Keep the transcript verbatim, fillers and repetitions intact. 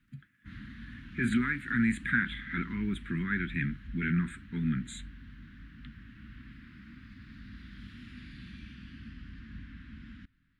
His life and his pet had always provided him with enough omens.